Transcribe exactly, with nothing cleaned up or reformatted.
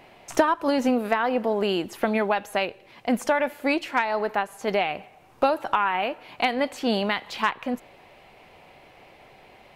Stop losing valuable leads from your website and start a free trial with us today. Both I and the team at Chat Can